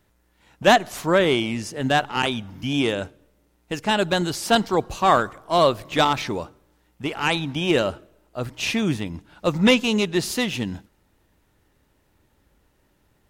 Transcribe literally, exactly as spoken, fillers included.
That phrase and that idea has kind of been the central part of Joshua. The idea of choosing, of making a decision.